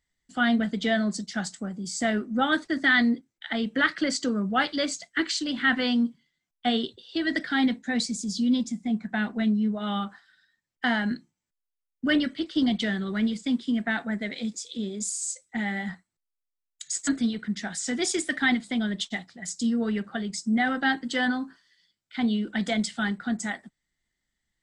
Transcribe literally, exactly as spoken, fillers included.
find whether journals are trustworthy. So rather than a blacklist or a whitelist, actually having a, here are the kind of processes you need to think about when you are, um, when you're picking a journal, when you're thinking about whether it is uh, something you can trust. So this is the kind of thing on the checklist. Do you or your colleagues know about the journal? Can you identify and contact the